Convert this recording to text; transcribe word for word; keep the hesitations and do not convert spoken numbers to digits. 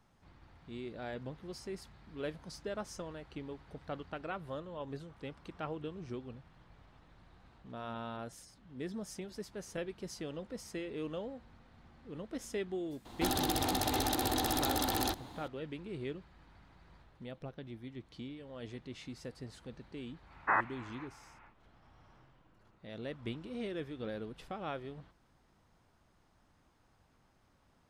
E é bom que vocês levem em consideração, né, que meu computador tá gravando ao mesmo tempo que tá rodando o jogo, né? Mas mesmo assim vocês percebem que assim, eu não percebo, eu não, eu não percebo perda de... O computador é bem guerreiro. Minha placa de vídeo aqui é uma G T X setecentos e cinquenta Ti de dois gigas. Ela é bem guerreira, viu, galera? Eu vou te falar, viu?